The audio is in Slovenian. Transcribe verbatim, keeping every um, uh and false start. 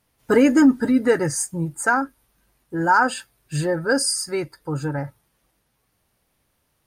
Preden pride resnica, laž že ves svet požre.